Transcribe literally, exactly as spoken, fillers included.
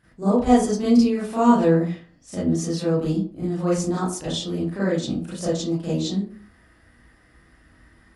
"Lopez has been to your father," said Missus Roby, in a voice not specially encouraging for such an occasion.